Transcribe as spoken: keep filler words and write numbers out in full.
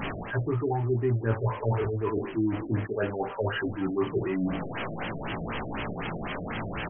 a toujours englobé une importante minorité culturellement tranchée de l'autonomie.